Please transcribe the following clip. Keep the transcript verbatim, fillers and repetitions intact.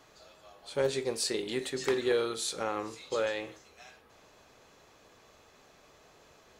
So as you can see, YouTube videos um, play